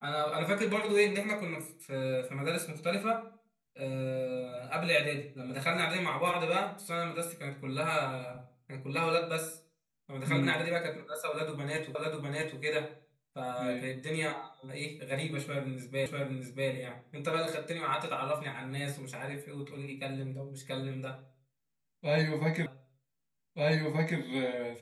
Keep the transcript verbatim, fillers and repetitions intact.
انا انا فاكر برضو ايه ان احنا كنا في في مدارس مختلفه. آه، قبل اعدادي لما دخلنا اعدادي مع بعض بقى، بس انا مدرستي كانت كلها كان كلها ولاد بس. لما دخلنا امم. اعدادي بقى كانت مدرسه ولاد وبنات ولاد وبنات وكده. فكانت ايوه. الدنيا ايه غريبه شويه بالنسبه لي شويه بالنسبه لي يعني. انت بقى اللي خدتني وقعدت تعرفني على الناس ومش عارف ايه، وتقول لي كلم ده ومش كلم ده. ايوه فاكر. ايوه فاكر.